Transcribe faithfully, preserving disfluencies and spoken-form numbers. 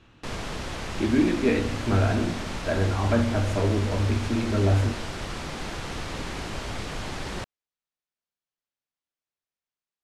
Gewöhne dir endlich mal an, deinen Arbeitsplatz sauber und ordentlich zu hinterlassen.